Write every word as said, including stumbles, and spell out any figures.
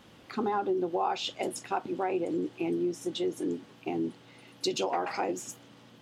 come out in the wash as copyright and, and usages and, and digital archives